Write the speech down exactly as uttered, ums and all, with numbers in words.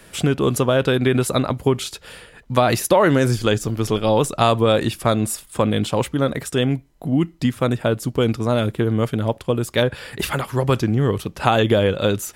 Schnitt und so weiter, in denen es an abrutscht, war ich storymäßig vielleicht so ein bisschen raus, aber ich fand's von den Schauspielern extrem gut. Die fand ich halt super interessant. Also Cillian Murphy in der Hauptrolle ist geil. Ich fand auch Robert De Niro total geil als